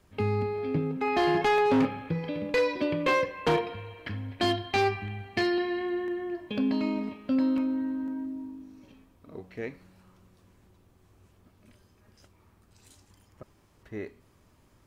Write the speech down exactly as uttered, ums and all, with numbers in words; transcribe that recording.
Okay. Pit